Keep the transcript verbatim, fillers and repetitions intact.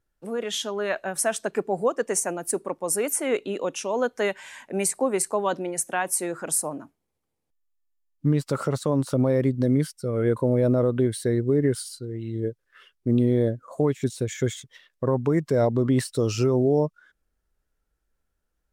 Вирішили все ж таки погодитися на цю пропозицію і очолити міську військову адміністрацію Херсона. Місто Херсон – це моє рідне місто, в якому я народився і виріс. І мені хочеться щось робити, аби місто жило,